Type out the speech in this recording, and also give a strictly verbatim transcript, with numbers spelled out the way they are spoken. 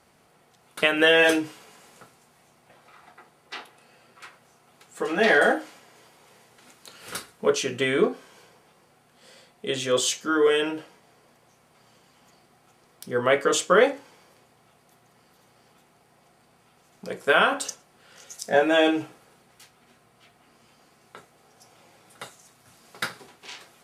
And then from there, what you do is you'll screw in your microspray like that, and then